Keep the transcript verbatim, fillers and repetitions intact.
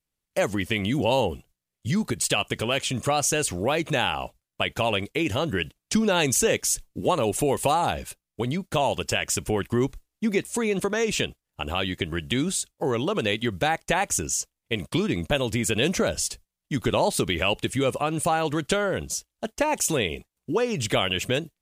everything you own. You could stop the collection process right now by calling eight hundred, two nine six, one oh four five. When you call the tax support group, you get free information on how you can reduce or eliminate your back taxes, including penalties and interest. You could also be helped if you have unfiled returns, a tax lien, wage garnishment,